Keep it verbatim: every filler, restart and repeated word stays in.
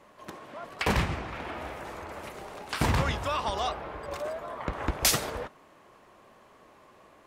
都已抓好了。